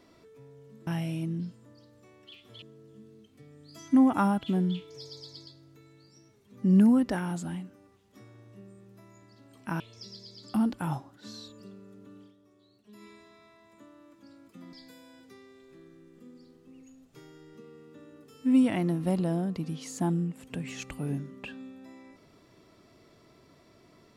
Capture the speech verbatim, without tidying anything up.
ein. Nur atmen, nur da sein. Ein und aus. Wie eine Welle, die dich sanft durchströmt.